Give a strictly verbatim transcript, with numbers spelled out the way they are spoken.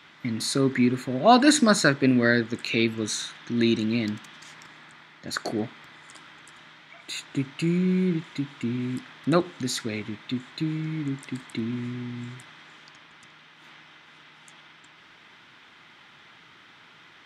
and so beautiful. Oh, this must have been where the cave was leading in. That's cool. Nope, this way.